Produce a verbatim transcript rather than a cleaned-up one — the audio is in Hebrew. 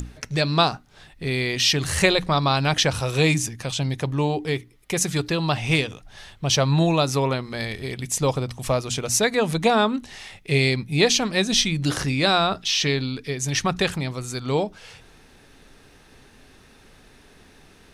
הקדמה של חלק מהמענק שאחרי זה, כך שהם יקבלו כסף יותר מהר, מה שאמור לעזור להם לצלוח את התקופה הזו של הסגר, וגם יש שם איזושהי דחייה של, זה נשמע טכני אבל זה לא,